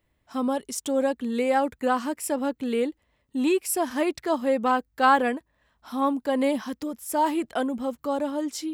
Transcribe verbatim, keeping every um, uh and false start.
हमर स्टोरक लेआउट ग्राहकसभक लेल लीकसँ हटि कऽ होयबाक कारण हम कने हतोत्साहित अनुभव कऽ रहल छी।